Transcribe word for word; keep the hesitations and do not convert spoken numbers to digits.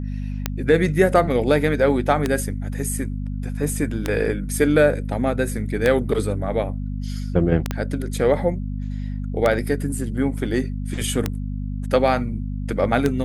ده بيديها طعم والله جامد قوي، طعم دسم، هتحس هتحس ال- البسله طعمها دسم كده، هي والجزر مع بعض. تمام. هتبدا تشوحهم، وبعد كده تنزل بيهم في الايه، في الشوربه. طبعا تبقى معلي النار